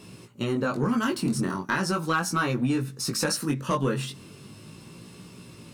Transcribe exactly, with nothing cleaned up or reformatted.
And uh, we're on iTunes now. As of last night, we have successfully published